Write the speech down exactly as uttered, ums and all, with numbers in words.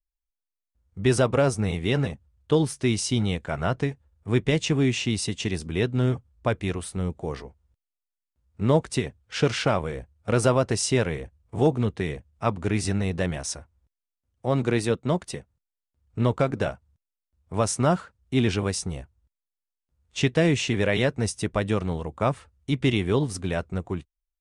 Безобразные вены, толстые синие канаты, выпячивающиеся через бледную папирусную кожу. Ногти шершавые, розовато-серые, вогнутые, обгрызенные до мяса. Он грызет ногти? Но когда? Во снах или же во сне? Читающий вероятности подернул рукав и перевел взгляд на куль.